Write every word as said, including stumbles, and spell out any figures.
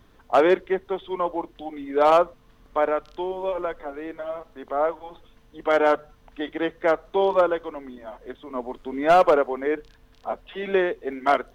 a ver que esto es una oportunidad para toda la cadena de pagos y para que crezca toda la economía. Es una oportunidad para poner a Chile en marcha.